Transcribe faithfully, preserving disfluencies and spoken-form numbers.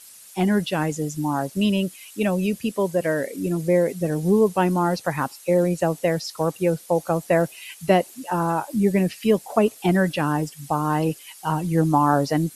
energizes Mars, meaning, you know, you people that are, you know, very, that are ruled by Mars, perhaps Aries out there, Scorpio folk out there, that uh, you're going to feel quite energized by uh, your Mars. And